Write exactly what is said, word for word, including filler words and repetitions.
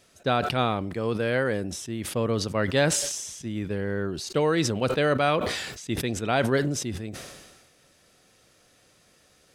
dot com. Go there and see photos of our guests, see their stories and what they're about, see things that I've written, see things